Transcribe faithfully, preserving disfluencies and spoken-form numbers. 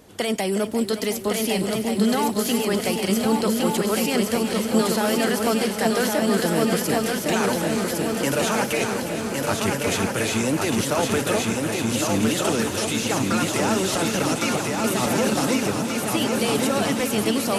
treinta y uno punto tres por ciento, no cincuenta y tres punto ocho por ciento, no sabe, no responde catorce punto nueve por ciento. Claro, ¿en razón a qué? A que pues el presidente Gustavo Petro y su ministro de Justicia han planteado esa alternativa. Sí, de hecho, el presidente Gustavo